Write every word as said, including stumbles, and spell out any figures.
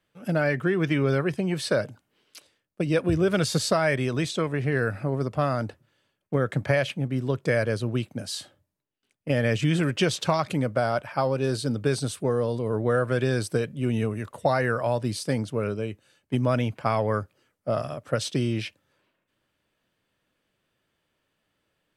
and I agree with you with everything you've said. But yet we live in a society, at least over here, over the pond, where compassion can be looked at as a weakness. And as you were just talking about how it is in the business world or wherever it is that you, you acquire all these things, whether they be money, power, uh, prestige,